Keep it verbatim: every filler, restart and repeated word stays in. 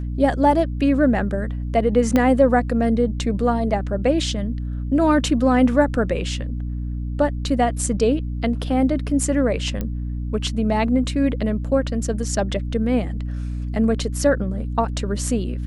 Yet let it be remembered that it is neither recommended to blind approbation nor to blind reprobation, but to that sedate and candid consideration which the magnitude and importance of the subject demand, and which it certainly ought to receive.